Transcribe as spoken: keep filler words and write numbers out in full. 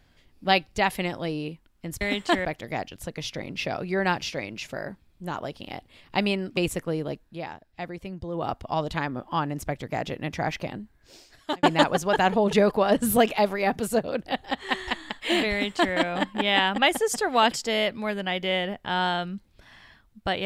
Like, definitely Inspector Gadget's like a strange show. You're not strange for not liking it. I mean, basically, like, yeah, everything blew up all the time on Inspector Gadget in a trash can. I mean, that was what that whole joke was, like, every episode. Very true. Yeah. My sister watched it more than I did. Um, but yeah.